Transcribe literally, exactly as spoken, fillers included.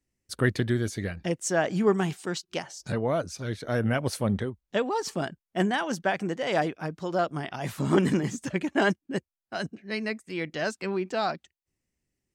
It's great to do this again. It's uh, you were my first guest. I was, I, I, and that was fun too. It was fun, and that was back in the day. I, I pulled out my iPhone and I stuck it on, on right next to your desk, and we talked.